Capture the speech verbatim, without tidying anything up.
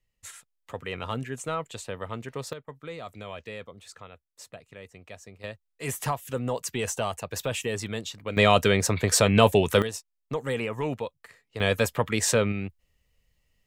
probably in the hundreds now, just over a hundred or so probably. I've no idea, but I'm just kind of speculating, guessing here. It's tough for them not to be a startup, especially as you mentioned, when they are doing something so novel. There is not really a rule book. You know, there's probably some